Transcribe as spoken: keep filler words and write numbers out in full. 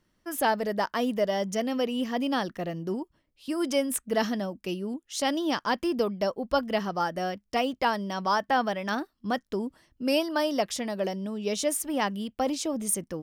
ಎರಡು ಸಾವಿರದ ಐದರ ಜನವರಿ ಹದಿನಾಲ್ಕರಂದು ಹ್ಯೂಜೆನ್ಸ್ ಗ್ರಹನೌಕೆಯು ಶನಿಯ ಅತಿದೊಡ್ಡ ಉಪಗ್ರಹವಾದ ಟೈಟಾನ್‌ನ ವಾತಾವರಣ ಮತ್ತು ಮೇಲ್ಮೈ ಲಕ್ಷಣಗಳನ್ನು ಯಶಸ್ವಿಯಾಗಿ ಪರಿಶೋಧಿಸಿತು.